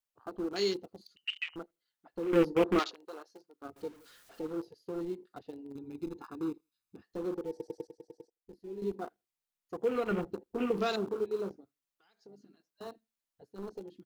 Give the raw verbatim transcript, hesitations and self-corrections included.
خطوة لأي تخصص محتاجين يظبطنا، عشان ده الأساس بتاع الطب. محتاجين السيستولوجي عشان لما يجيلي تحاليل، محتاج أدرس الفسيولوجي، فكله أنا محتاج كله فعلا، كله ليه لازمة. بعكس مثلا أسنان، أسنان مثلا مش